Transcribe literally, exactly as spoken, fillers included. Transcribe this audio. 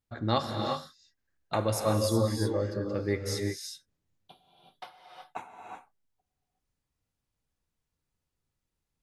nach, aber es waren so viele Leute unterwegs.